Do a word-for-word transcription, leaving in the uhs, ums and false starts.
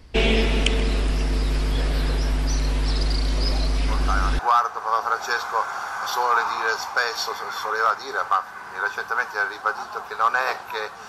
Guardo Papa Francesco suole dire spesso, soleva dire, ma recentemente ha ribadito che non è che